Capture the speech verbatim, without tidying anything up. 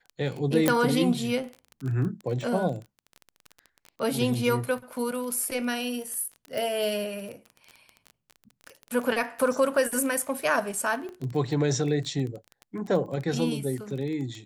É, o day Então, hoje em trade. dia, Uhum, pode ah, falar. hoje Hoje em em dia eu dia. procuro ser mais, é, procurar, procuro coisas mais confiáveis, sabe? Um pouquinho mais seletiva. Então, a questão do day Isso. trade